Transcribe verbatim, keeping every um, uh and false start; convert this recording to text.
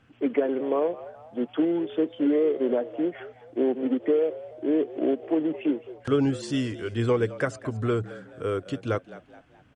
également de tout ce qui est relatif aux militaires et aux policiers. L'ONUCI, disons les casques bleus, euh, quittent la